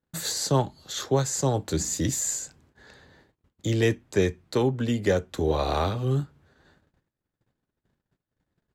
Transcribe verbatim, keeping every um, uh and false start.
neuf cent soixante-six, il était obligatoire